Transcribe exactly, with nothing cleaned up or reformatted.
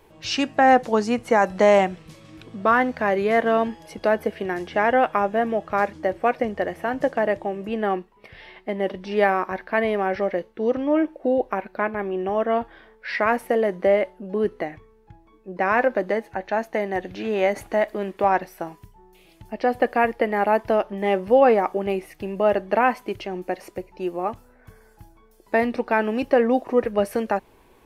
Și pe poziția de bani, carieră, situație financiară avem o carte foarte interesantă care combină energia arcanei majore turnul cu arcana minoră șasele de bâte. Dar, vedeți, această energie este întoarsă. Această carte ne arată nevoia unei schimbări drastice în perspectivă, pentru că anumite lucruri vă sunt